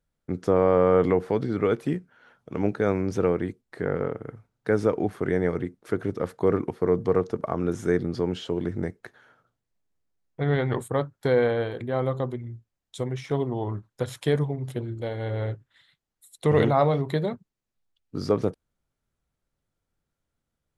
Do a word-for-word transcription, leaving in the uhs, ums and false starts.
انت لو فاضي دلوقتي انا ممكن انزل اوريك آه، كذا اوفر، يعني اوريك فكرة افكار الاوفرات بره بتبقى عاملة ازاي لنظام الشغل هناك. أيوة، يعني أوفرات آه، ليها علاقة بنظام الشغل وتفكيرهم في ال- آه، في طرق مهم. العمل وكده. بالظبط.